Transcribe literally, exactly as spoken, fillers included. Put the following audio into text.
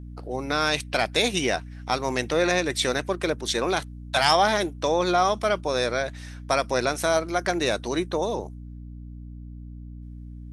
una estrategia al momento de las elecciones porque le pusieron las trabas en todos lados para poder, eh, para poder lanzar la candidatura y todo.